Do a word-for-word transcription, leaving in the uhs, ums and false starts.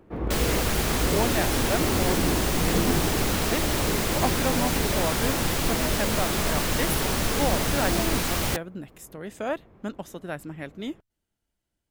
og lese og litt. Og akkurat nå får du førtifem dager gratis, både til deg som har prøvd Nextory før, men også til deg som er helt ny.